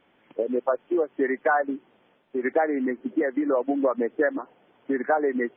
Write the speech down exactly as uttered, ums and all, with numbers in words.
yamepatiwa serikali. Serikali imesikia vile wabunge wamesema, serikali